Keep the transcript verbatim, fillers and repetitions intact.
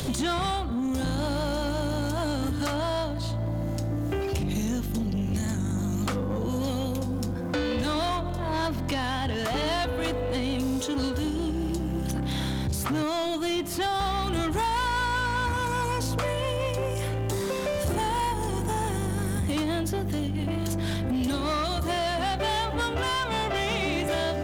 Don't rush, careful now. No, I've got everything to lose. Slowly, don't rush me further into this. No.